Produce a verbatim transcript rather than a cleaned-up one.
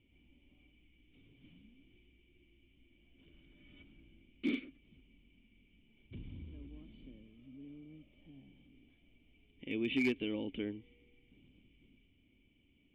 Hey, we should get their altar.